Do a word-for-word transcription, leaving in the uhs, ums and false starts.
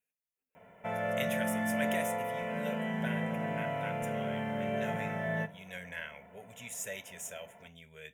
Interesting. So I guess if you look back at that time and knowing what you know now, what would you say to yourself when you were